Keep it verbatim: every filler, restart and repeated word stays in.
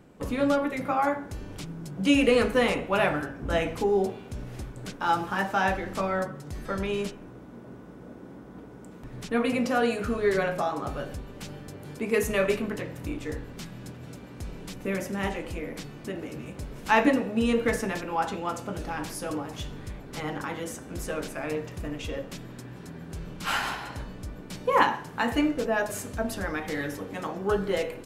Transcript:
If you're in love with your car, do your damn thing, whatever. Like, cool. Um, high five your car for me. Nobody can tell you who you're gonna fall in love with, because nobody can predict the future. If there was magic here, then maybe. I've been, me and Kristen have been watching Once Upon a Time so much, and I just, I'm so excited to finish it. Yeah, I think that that's, I'm sorry, my hair is looking all ridiculous.